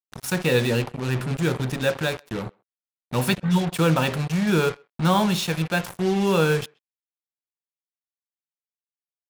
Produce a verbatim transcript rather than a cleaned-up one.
pour ça qu'elle avait répondu à côté de la plaque, tu vois. Mais en fait, non, tu vois, elle m'a répondu euh, non, mais je savais pas trop. Euh,